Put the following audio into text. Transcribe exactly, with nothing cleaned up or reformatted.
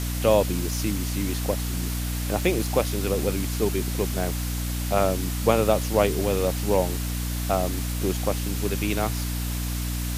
Derby with serious, serious questions. And I think there's questions about whether he'd still be at the club now. Um, whether that's right or whether that's wrong, um, those questions would have been asked.